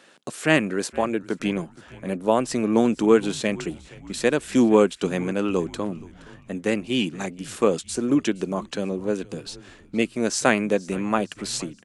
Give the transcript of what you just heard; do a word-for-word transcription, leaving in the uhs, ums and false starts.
"A friend," responded Peppino, and advancing alone towards the sentry, he said a few words to him in a low tone, and then he, like the first, saluted the nocturnal visitors, making a sign that they might proceed.